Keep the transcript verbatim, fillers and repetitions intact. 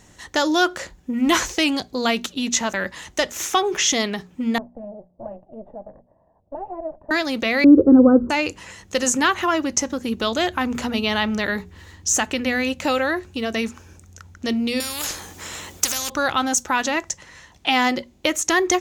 that look nothing like each other, that function nothing like each other. My head is currently buried in a website that is not how I would typically build it. I'm coming in, I'm their secondary coder, you know, they've the new developer on this project, and it's done differently.